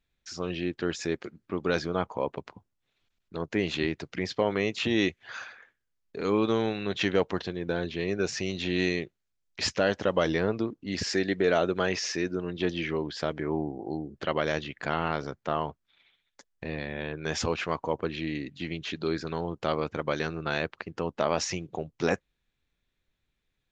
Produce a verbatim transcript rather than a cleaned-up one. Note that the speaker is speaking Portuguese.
Questão de torcer pro pro Brasil na Copa, pô. Não tem jeito. Principalmente, eu não, não tive a oportunidade ainda, assim, de estar trabalhando e ser liberado mais cedo num dia de jogo, sabe? Ou, ou trabalhar de casa, tal. É, nessa última Copa de, de vinte e dois eu não estava trabalhando na época, então eu tava assim, completamente